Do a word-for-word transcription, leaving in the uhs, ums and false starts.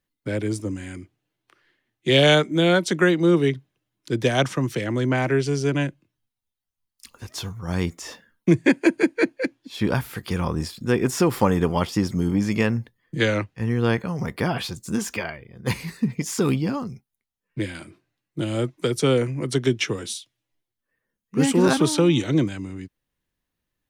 That is the man. Yeah, no, that's a great movie. The dad from Family Matters is in it. That's right. Shoot, I forget all these. Like, it's so funny to watch these movies again. Yeah. And you're like, oh my gosh, it's this guy. And he's so young. Yeah. No, that's a that's a good choice. Bruce yeah, Willis was so young in that movie.